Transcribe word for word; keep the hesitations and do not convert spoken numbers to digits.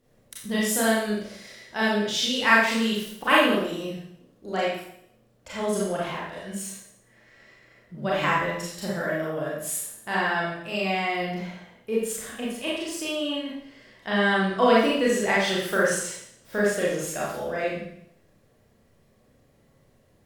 There's some, um, she actually finally, like, tells him what happens, what happened to her in the woods. Um, and it's, it's interesting. Um, oh, I think this is actually first, first there's a scuffle, right?